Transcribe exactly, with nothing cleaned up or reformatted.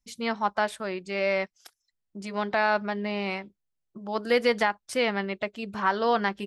নিয়ে হতাশ হই যে জীবনটা মানে বদলে যে যাচ্ছে, মানে এটা কি ভালো নাকি